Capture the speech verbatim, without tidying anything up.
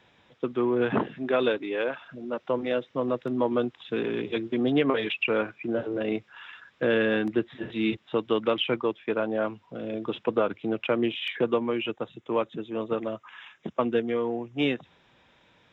to były galerie. Natomiast no, na ten moment, jak wiemy, nie ma jeszcze finalnej decyzji co do dalszego otwierania gospodarki. No, trzeba mieć świadomość, że ta sytuacja związana z pandemią nie jest